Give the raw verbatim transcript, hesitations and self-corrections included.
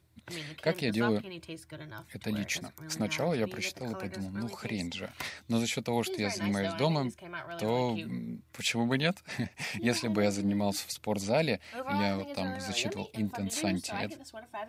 Как я делаю это лично? Сначала я прочитал и подумал, ну хрень же. Но за счет того, что я занимаюсь домом, то почему бы нет? Если бы я занимался в спортзале, я вот там зачитывал Intensanti. Это